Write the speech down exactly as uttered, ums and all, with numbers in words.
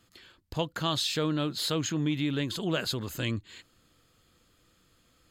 Podcasts, show notes, social media links, all that sort of thing.